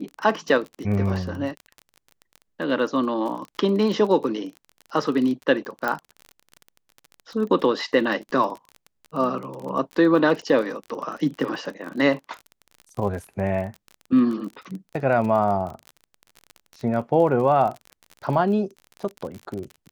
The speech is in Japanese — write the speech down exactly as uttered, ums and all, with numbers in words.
飽きちゃうって言ってましたね。だからその近隣諸国に遊びに行ったりとか、そういうことをしてないと、あの、あっという間に飽きちゃうよとは言ってましたけどね。そうですね。うん。だからまあ、シンガポールはたまにちょっと行く